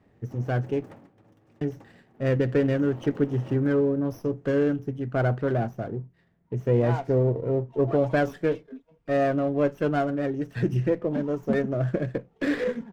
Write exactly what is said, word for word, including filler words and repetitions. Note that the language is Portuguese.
Assim, sabe que é, dependendo do tipo de filme, eu não sou tanto de parar pra olhar, sabe? Isso aí, ah, acho que eu, eu, eu confesso que é, não vou adicionar na minha lista de recomendações, não.